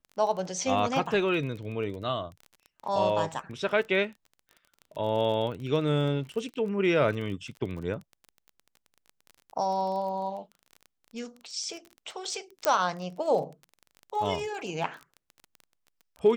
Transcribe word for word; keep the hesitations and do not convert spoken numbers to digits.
너가 먼저 아, 질문해봐. 카테고리 있는 동물이구나. 어, 어, 맞아. 그럼 시작할게. 어, 이거는 초식 동물이야? 아니면 육식 동물이야? 어, 육식, 초식도 아니고, 어, 포유류야.